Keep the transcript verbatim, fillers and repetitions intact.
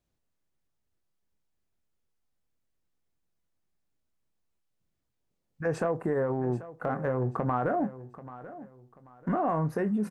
Deixar o quê? É o, ca- é o camarão? Não, não sei disso.